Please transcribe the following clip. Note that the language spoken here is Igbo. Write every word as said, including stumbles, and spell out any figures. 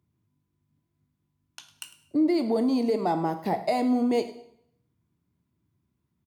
Ndị Igbo niile ma maka emume